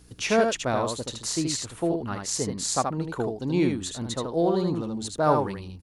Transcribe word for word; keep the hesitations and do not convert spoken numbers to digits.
The church bells that had ceased a fortnight since suddenly caught the news until all England was bell-ringing.